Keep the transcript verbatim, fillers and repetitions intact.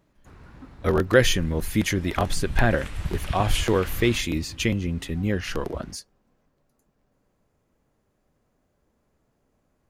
A regression will feature the opposite pattern, with offshore facies changing to nearshore ones.